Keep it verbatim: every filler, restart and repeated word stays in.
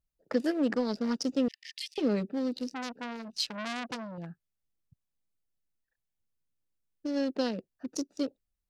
可是你跟我说他最近最近有一部就是那个琼瑶电影啊，对对对，他最近